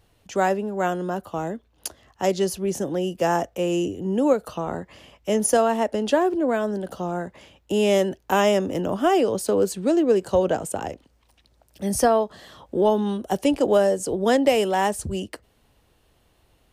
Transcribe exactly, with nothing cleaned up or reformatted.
driving around in my car. I just recently got a newer car, and so I had been driving around in the car, and I am in Ohio, so it's really, really cold outside. And so um, I think it was one day last week,